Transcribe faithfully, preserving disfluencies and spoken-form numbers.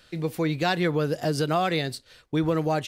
before you got here, with as an audience, we want to watch